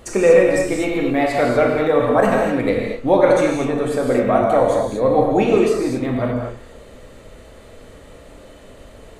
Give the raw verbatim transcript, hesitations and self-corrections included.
इसके ले रहे हैं जिसके लिए कि मैच का रिजल्ट मिले और हमारे हाथ में मिले, वो अगर अचीव हो जाए तो उससे बड़ी बात क्या हो सकती है, और वो हुई हो इसलिए दुनिया भर